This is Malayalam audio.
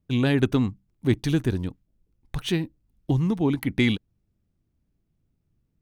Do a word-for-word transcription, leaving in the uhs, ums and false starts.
എല്ലായിടത്തും വെറ്റില തിരഞ്ഞു, പക്ഷേ ഒന്നുപോലും കിട്ടിയില്ല.